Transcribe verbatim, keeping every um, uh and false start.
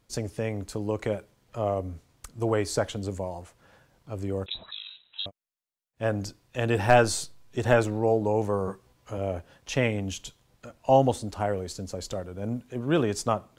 thing to look at um, the way sections evolve of the orchestra, and and it has it has rolled over, uh, changed almost entirely since I started, and it really it's not